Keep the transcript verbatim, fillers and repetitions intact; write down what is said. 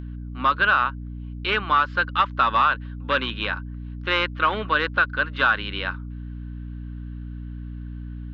मगरा एह् मासक हफ्तावार बनी गेआ ते त्र'ऊं ब'रें तक्कर जारी रेहा।